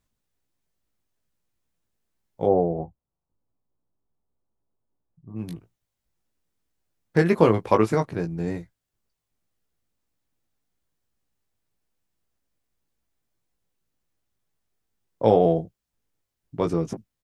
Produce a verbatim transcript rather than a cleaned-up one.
어, 음, 펠리컨을 바로 생각해냈네. 어, 어, 맞아, 맞아.